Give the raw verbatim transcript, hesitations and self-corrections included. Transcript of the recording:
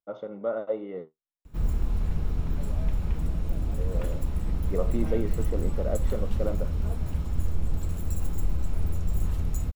عشان بقى ي- يبقى فيه زي سوشيال انتراكشن والكلام ده.